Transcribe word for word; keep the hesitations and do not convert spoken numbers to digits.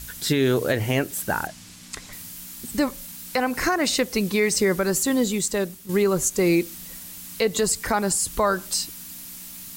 to enhance that. The, and I'm kind of shifting gears here, but as soon as you said real estate, it just kind of sparked